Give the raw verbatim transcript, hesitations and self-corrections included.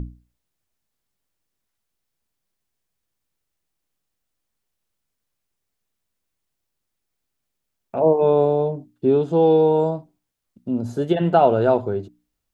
然后比如说，嗯，时间到了要回家，